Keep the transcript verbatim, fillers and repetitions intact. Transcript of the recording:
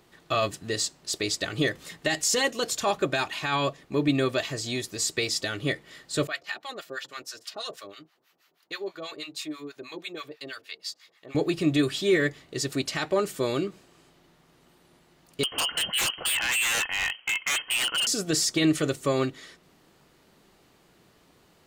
of this space down here. That said, let's talk about how MobiNova has used this space down here. So if I tap on the first one, it says telephone, it will go into the MobiNova interface. And what we can do here is if we tap on phone, it this is the skin for the phone.